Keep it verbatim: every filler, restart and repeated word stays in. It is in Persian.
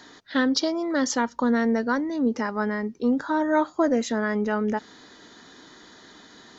همچنین مصرف‌کنندگان نمی‌توانند این کار را خودشان انجام دهند.